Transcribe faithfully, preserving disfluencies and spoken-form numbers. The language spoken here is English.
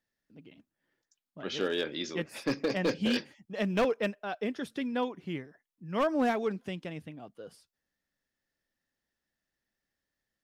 in the game. Like, for sure, yeah, easily. and he and note an uh, interesting note here. Normally, I wouldn't think anything of this.